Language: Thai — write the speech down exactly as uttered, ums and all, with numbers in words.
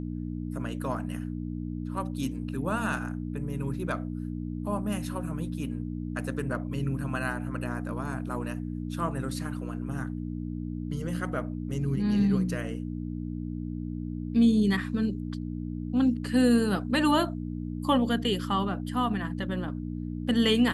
สมัยก่อนเนี่ยชอบกินหรือว่าเป็นเมนูที่แบบพ่อแม่ชอบทำให้กินอาจจะเป็นแบบเมนูธรรมดาธรรมดาแต่ว่าเราเนี่ยชอบในรสชาติของมันมากมีไหมครับแบบเมนูออืย่างนี้ในดวงใจมมีนะมันมันคือแบบไม่รู้ว่าคนปกติเขาแบบชอบไหมนะแต่เป็นแบบเป็นเล้งอ่ะ